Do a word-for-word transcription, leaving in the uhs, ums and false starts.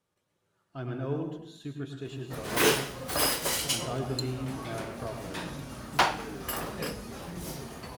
I'm an old, superstitious dog, and I believe in our proverbs.